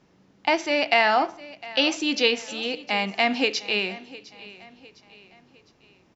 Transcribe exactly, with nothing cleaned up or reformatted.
S A L, A C J C, and M H A.